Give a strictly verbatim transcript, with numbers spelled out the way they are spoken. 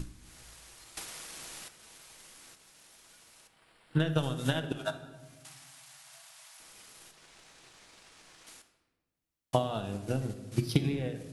Ne zamanı? Nerede öğrendin? Hayır, değil mi? İkiliye